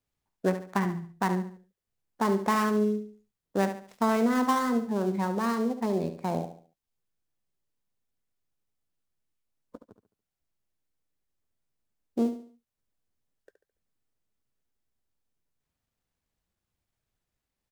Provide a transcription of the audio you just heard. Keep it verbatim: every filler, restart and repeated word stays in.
แบบปั่นปั่นปั่นตามแบบซอยหน้าบ้านถนนแถวบ้านไม่ไปไหนไกลอืม